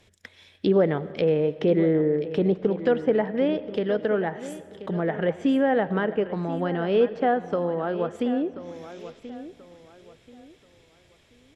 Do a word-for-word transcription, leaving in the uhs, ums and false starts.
Y bueno, eh, que, el, que el instructor se las dé, que el otro las como las reciba, las marque como, bueno, hechas o algo así.